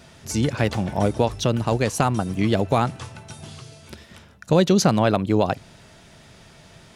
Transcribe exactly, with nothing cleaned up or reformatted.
指係同外國進口嘅三文魚有關。各位早晨，我係林耀華。